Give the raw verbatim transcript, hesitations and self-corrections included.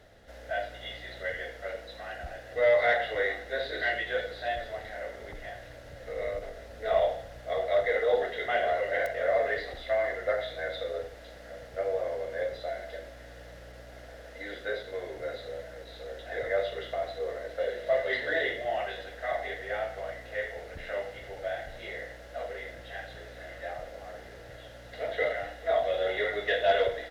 That's the easiest way to get the president's mind on it. Well, actually, this is... It's going to be just the same as one cut over the weekend. Uh, no. I'll, I'll get it over to you. Might have okay. There ought to be some strong introduction there so that uh, Bill and the other side can use this move as, a, as a, giving us a responsibility. What we really want is a copy of the outgoing cable to show people back here. Nobody in the chancellor has any doubt about our use. That's right. No, but uh, you would get that over.